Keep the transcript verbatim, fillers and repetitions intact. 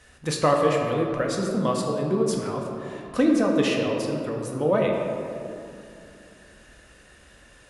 The starfish merely presses the mussel into its mouth, cleans out the shells, and throws them away.